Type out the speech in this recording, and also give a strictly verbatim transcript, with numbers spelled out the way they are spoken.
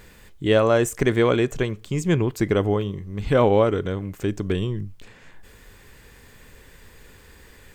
E ela escreveu a letra em quinze minutos e gravou em meia hora, né? Um feito bem...